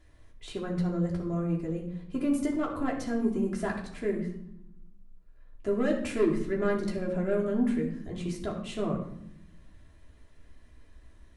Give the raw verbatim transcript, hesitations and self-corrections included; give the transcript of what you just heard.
she went on a little more eagerly, Higgins did not quite tell you the exact truth. The word truth reminded her of her own untruth, and she stopped short.